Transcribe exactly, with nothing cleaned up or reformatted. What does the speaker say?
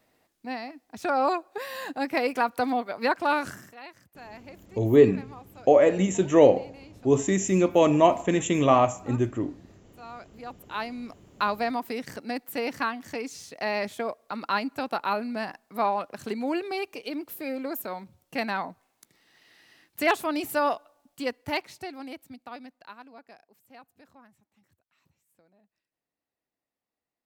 Nee, so. Okay, ich glaube, da muss wirklich recht äh, heftig. A win, so or at least a draw, will see Singapore not finishing last in the group. Da wird einem, auch wenn man vielleicht nicht sehr krank ist, äh, schon am einen oder anderen war ein bisschen mulmig im Gefühl und so. Genau. Zuerst, als ich so die Texte, die ich jetzt mit euch anschaue, aufs Herz bekomme, habe ich so gedacht, ah, das ist so eine